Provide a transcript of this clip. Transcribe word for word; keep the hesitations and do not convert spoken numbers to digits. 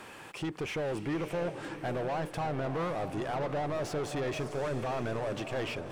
Keep the Shoals Beautiful, and a lifetime member of the Alabama Association for Environmental Education.